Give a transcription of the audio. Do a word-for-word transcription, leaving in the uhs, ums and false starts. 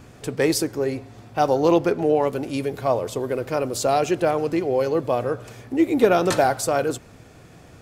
to basically have a little bit more of an even color. So we're going to kind of massage it down with the oil or butter, and you can get on the backside as well.